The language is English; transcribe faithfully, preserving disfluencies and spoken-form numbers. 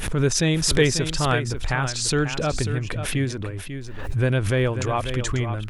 For the same space of time the past surged up in him confusedly. Then a veil dropped between them.